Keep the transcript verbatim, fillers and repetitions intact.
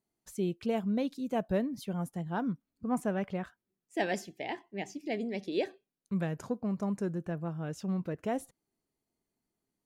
C'est Claire Make It Happen sur Instagram. Comment ça va, Claire ? Ça va super. Merci Flavie de m'accueillir. Bah, trop contente de t'avoir sur mon podcast.